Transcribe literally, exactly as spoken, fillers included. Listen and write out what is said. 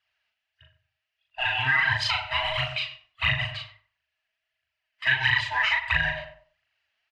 Feelings worship God.